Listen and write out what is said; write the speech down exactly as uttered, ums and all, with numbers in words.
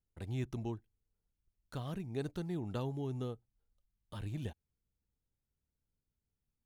മടങ്ങിയെത്തുമ്പോൾ car ഇങ്ങനെ തന്നെ ഉണ്ടാവുമോ എന്ന് അറിയില്ല.